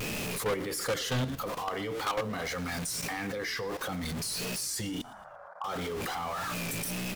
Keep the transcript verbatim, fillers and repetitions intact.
For a discussion of audio power measurements and their shortcomings, see audio power.